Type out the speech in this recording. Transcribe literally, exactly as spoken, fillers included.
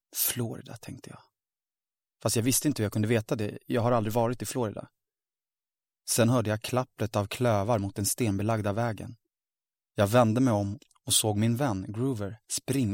Florida, tänkte jag. Fast jag visste inte hur jag kunde veta det. Jag har aldrig varit i Florida. Sen hörde jag klappret av klövar mot den stenbelagda vägen. Jag vände mig om och såg min vän, Groover, springa